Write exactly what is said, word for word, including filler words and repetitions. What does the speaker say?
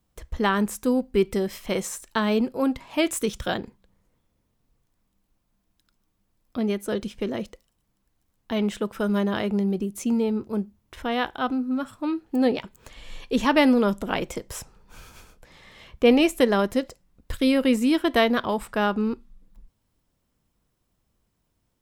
planst du bitte fest ein und hältst dich dran. Und jetzt sollte ich vielleicht einen Schluck von meiner eigenen Medizin nehmen und Feierabend machen. Naja, ich habe ja nur noch drei Tipps. Der nächste lautet, priorisiere deine Aufgaben